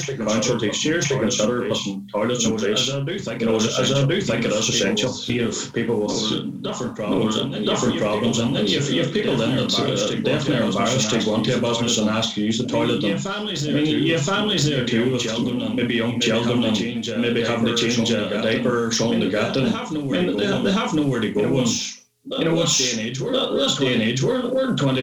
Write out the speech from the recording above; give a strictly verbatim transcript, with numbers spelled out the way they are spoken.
council take seriously consider putting toilets in place. You know, as I do think it is essential. You have people with different problems, you know, different problems, and then you have, you have people then that uh, definitely are embarrassed to go into a business and ask to use the toilet. You have families there, I mean, you have families there too, with children and maybe young children and change, uh, maybe having to change a, a diaper or something to get them. They have nowhere to go. They have nowhere to go. You know, what's day and age? We're this day and age. We're we're in twenty.